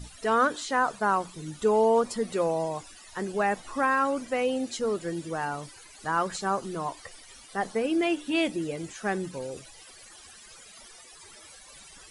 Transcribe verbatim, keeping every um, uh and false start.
Dance shalt thou from door to door, and where proud vain children dwell, thou shalt knock, that they may hear thee and tremble.